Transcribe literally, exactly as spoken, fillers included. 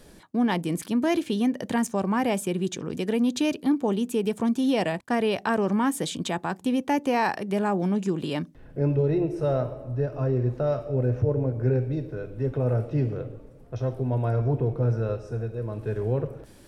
Una din schimbări fiind transformarea serviciului de grăniceri în poliție de frontieră, care ar urma să-și înceapă activitatea de la unu iulie. În dorința de a evita o reformă grăbită, declarativă, așa cum am mai avut ocazia să vedem anterior,